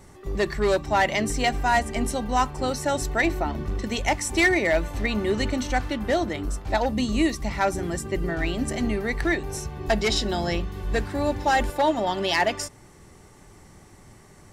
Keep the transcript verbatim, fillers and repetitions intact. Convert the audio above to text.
The crew applied N C F I's Insulblock closed-cell spray foam to the exterior of three newly constructed buildings that will be used to house enlisted Marines and new recruits. Additionally, the crew applied foam along the attics